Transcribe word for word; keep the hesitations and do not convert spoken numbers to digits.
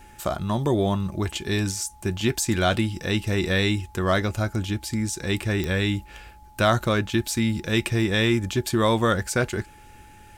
At number one, which is the Gypsy Laddie, aka the Raggle Tackle Gypsies, aka Dark Eyed Gypsy, aka the Gypsy Rover, et cetera.